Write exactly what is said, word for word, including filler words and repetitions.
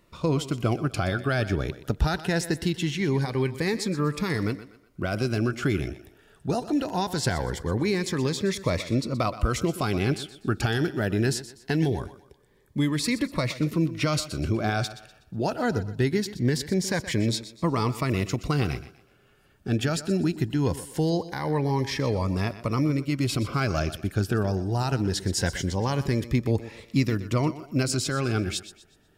host of Don't Retire, Graduate, the podcast that teaches you how to advance into retirement rather than retreating. Welcome to Office Hours, where we answer listeners' questions about personal finance, retirement readiness, and more. We received a question from Justin who asked, what are the biggest misconceptions around financial planning? And Justin, we could do a full hour-long show on that, but I'm going to give you some highlights because there are a lot of misconceptions, a lot of things people either don't necessarily understand